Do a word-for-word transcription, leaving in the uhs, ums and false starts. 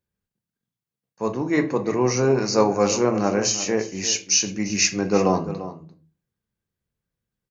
"Po długiej podróży zauważyłem nareszcie, iż przybiliśmy do lądu."